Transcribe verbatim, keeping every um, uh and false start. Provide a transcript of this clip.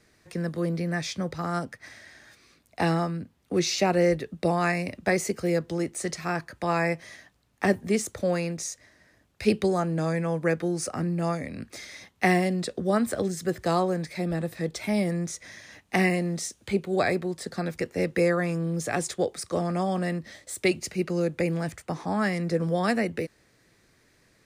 in the Bwindi National Park um, was shattered by basically a blitz attack by, at this point, people unknown or rebels unknown. And once Elizabeth Garland came out of her tent and people were able to kind of get their bearings as to what was going on and speak to people who had been left behind and why they'd been